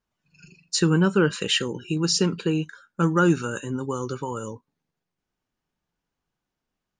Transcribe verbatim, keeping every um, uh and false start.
To another official, he was simply "a rover in the world of oil".